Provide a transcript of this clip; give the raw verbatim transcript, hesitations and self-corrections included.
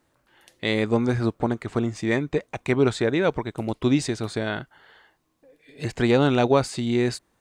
eh, dónde se supone que fue el incidente, a qué velocidad iba, porque como tú dices, o sea, estrellado en el agua sí es